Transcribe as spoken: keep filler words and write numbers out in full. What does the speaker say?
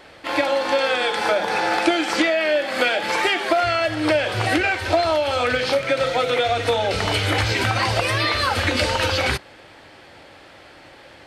quarante-neuf, deuxième, Stéphane Lefranc, le champion de France de marathon.